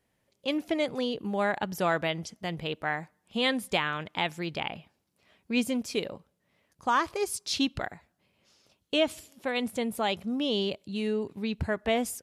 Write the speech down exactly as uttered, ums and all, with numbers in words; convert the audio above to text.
Infinitely more absorbent than paper, hands down, every day. Reason two, cloth is cheaper. If, for instance, like me, you repurpose